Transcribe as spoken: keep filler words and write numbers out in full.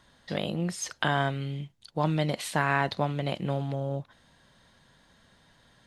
swings. Um, one minute sad, one minute normal.